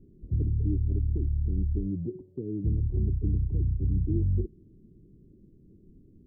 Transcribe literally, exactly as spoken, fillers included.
Do it for the taste. Same thing your book say when I come up in the place. So we do it for the